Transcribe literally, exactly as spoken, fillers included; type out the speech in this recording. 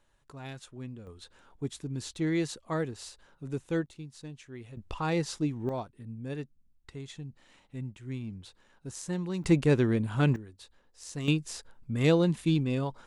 glass windows, which the mysterious artists of the thirteenth century had piously wrought in meditation and dreams, assembling together in hundreds saints, male and female,